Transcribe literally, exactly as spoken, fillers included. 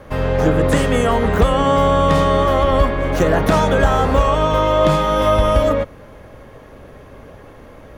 Je veux t'aimer encore, qu'elle attend de la mort.